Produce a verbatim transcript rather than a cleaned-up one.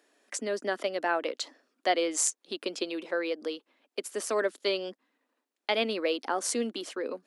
Max knows nothing about it. That is, he continued hurriedly, it's the sort of thing... At any rate, I'll soon be through.